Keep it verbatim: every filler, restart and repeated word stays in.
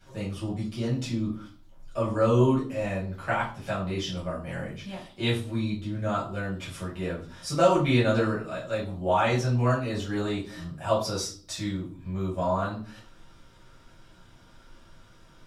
things will begin to erode and crack the foundation of our marriage yeah. if we do not learn to forgive. So that would be another, like, like why it's important is really helps us to move on.